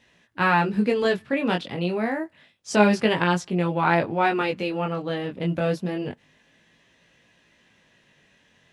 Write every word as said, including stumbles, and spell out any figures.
um, who can live pretty much anywhere. So I was going to ask, you know, why why might they want to live in Bozeman?